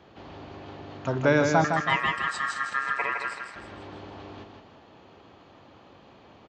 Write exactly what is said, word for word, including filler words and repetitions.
Тогда я сам...